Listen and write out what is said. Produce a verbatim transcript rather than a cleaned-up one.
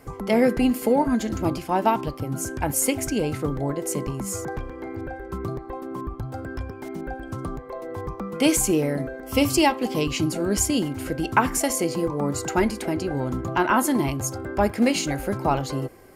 There have been four hundred twenty-five applicants and sixty-eight rewarded cities. This year, fifty applications were received for the Access City Awards twenty twenty-one and as announced by Commissioner for Equality.